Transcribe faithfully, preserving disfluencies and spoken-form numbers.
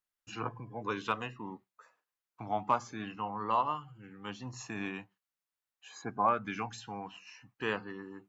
Je la comprendrai jamais, je comprends pas ces gens-là. J'imagine c'est, je sais pas, des gens qui sont super et